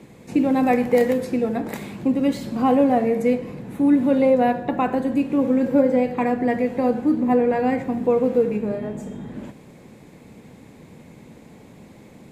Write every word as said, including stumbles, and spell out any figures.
ছিল না, বাড়িতে আরও ছিল না, কিন্তু বেশ ভালো লাগে যে ফুল হলে বা একটা পাতা যদি একটু হলুদ হয়ে যায় খারাপ লাগে, একটা অদ্ভুত ভালো লাগার সম্পর্ক তৈরি হয়ে গেছে।